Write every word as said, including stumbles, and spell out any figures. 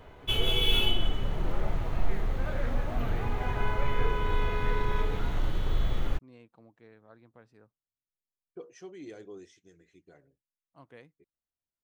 Ni como que alguien parecido. Yo, yo vi algo de cine mexicano. Ok.